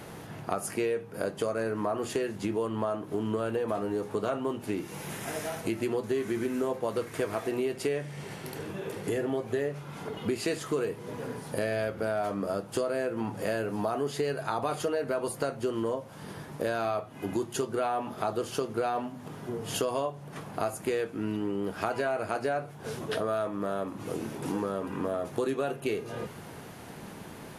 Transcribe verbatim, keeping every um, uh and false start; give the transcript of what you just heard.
আজকে চরের মানুষের জীবনমান উন্নয়নে মাননীয় প্রধানমন্ত্রী ইতিমধ্যেই বিভিন্ন পদক্ষেপ হাতে নিয়েছে। এর মধ্যে বিশেষ করে চরের মানুষের আবাসনের ব্যবস্থার জন্য গুচ্ছগ্রাম, আদর্শ গ্রাম সহ আজকে হাজার হাজার পরিবারকে